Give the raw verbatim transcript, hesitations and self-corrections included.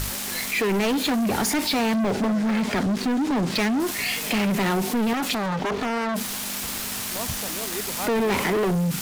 rồi lấy trong giỏ sách ra một bông hoa cẩm chướng màu trắng, cài vào khuy áo tròn của tôi. Tôi lạ lùng